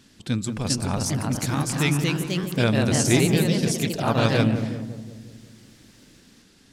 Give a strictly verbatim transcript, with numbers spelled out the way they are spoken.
Den Superstars, ein Casting, ähm, das sehen wir nicht. Es gibt aber ähm,